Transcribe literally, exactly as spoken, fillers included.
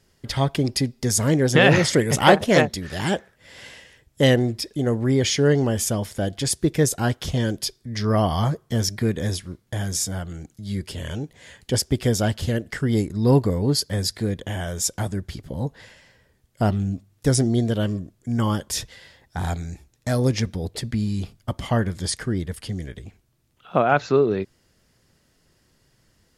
talking to designers and illustrators. I can't do that. And, you know, reassuring myself that just because I can't draw as good as as um, you can, just because I can't create logos as good as other people, um, doesn't mean that I'm not um, eligible to be a part of this creative community. Oh, absolutely.